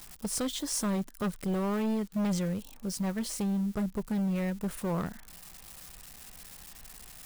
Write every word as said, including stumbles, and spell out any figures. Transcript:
but such a sight of glory and misery was never seen by buccaneer before.